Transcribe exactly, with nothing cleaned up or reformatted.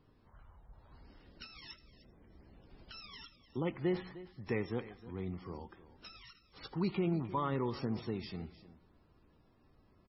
Like this desert rain frog. Squeaking viral sensation.